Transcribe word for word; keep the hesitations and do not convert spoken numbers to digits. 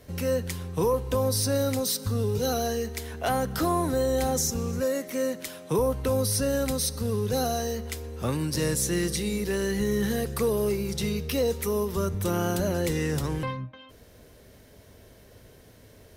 के होठों से मुस्कुराए, आंखों में आंसू लेके होठों से मुस्कुराए, हम जैसे जी रहे हैं कोई जी के तो बताए हम।